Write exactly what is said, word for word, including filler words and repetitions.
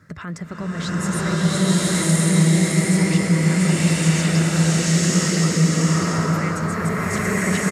The Pontifical Mission Society.